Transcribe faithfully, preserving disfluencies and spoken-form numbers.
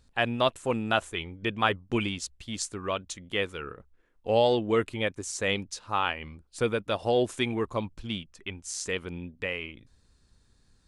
And not for nothing did my bullies piece the rod together, all working at the same time, so that the whole thing were complete in seven days.